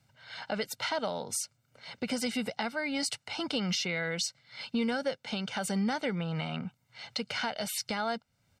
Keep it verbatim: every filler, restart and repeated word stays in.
of its petals. Because if you've ever used pinking shears, you know that pink has another meaning, to cut a scalloped